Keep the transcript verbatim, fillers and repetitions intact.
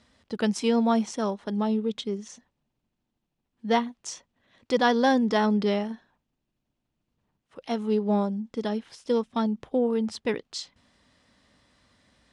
to conceal myself and my riches. That did I learn down there. For every one did I still find poor in spirit,